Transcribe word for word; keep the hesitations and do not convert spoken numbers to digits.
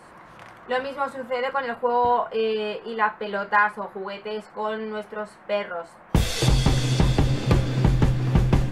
Lo mismo sucede con el juego eh, y las pelotas o juguetes con nuestros perros.